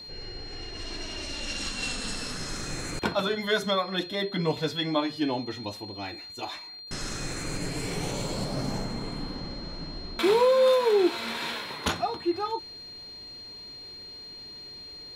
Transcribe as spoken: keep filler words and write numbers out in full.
Also irgendwie ist mir noch nicht gelb genug, deswegen mache ich hier noch ein bisschen was von rein. So. Uh, okidoki.